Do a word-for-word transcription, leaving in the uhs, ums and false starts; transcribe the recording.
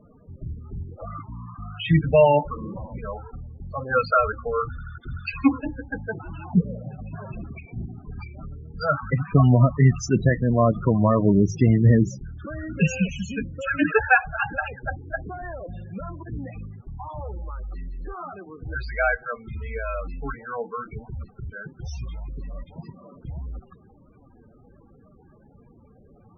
shoot the ball from, you know, on the other side of the court. It's, a, it's the technological marvel this game is. There's a guy from the forty-year-old uh, version there.